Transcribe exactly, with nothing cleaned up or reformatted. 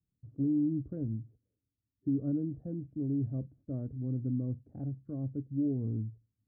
fleeing prince who unintentionally helped start one of the most catastrophic wars